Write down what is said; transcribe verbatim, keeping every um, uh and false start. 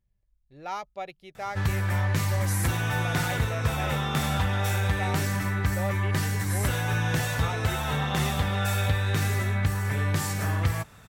लापरकिता के नामसँ किछु लड़ाइ लड़लनि, हुनका the little ghost uh little